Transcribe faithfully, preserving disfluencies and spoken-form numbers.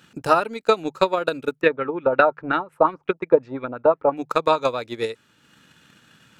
ಧಾರ್ಮಿಕ ಮುಖವಾಡ ನೃತ್ಯಗಳು ಲಡಾಖ್ನ ಸಾಂಸ್ಕೃತಿಕ ಜೀವನದ ಪ್ರಮುಖ ಭಾಗವಾಗಿವೆ.